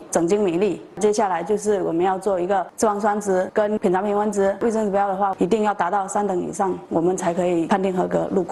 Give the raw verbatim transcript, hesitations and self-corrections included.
整精米粒。接下来就是我们要做一个脂肪酸值跟品茶评分值，卫生指标的话一定要达到三等以上，我们才可以判定合格入库。